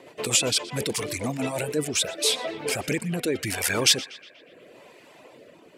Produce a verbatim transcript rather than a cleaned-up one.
Το σας με το προτινόμενο ραντεβού σας. Θα πρέπει να το επιβεβαιώσετε.